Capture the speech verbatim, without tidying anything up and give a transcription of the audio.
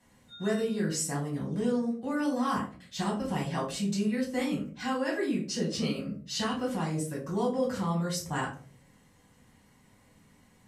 Whether you're selling a little or a lot, Shopify helps you do your thing, however you cha-ching. Shopify is the global commerce platform.